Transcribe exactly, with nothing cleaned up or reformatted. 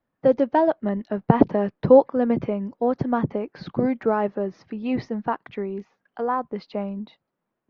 The development of better torque-limiting automatic screwdrivers for use in factories allowed this change.